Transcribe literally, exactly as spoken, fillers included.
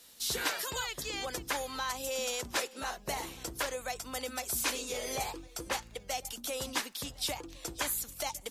Come on, again. Wanna pull my head, break my back. For the right money, might sit in your lap. Back to back, you can't even keep track. It's a fact.